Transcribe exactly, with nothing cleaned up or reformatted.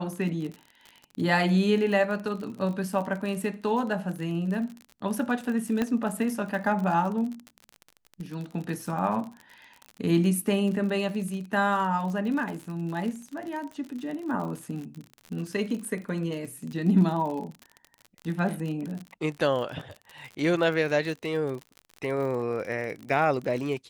seria. E aí ele leva todo o pessoal para conhecer toda a fazenda. Ou você pode fazer esse mesmo passeio, só que a cavalo, junto com o pessoal. Eles têm também a visita aos animais, o mais variado tipo de animal, assim. Não sei o que que você conhece de animal de fazenda. Então, eu na verdade eu tenho tenho é, galo, galinha aqui